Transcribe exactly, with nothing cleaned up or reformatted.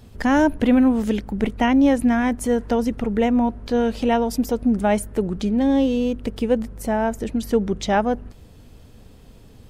Така, примерно в Великобритания знаят за този проблем от хиляда осемстотин и двадесета година и такива деца всъщност се обучават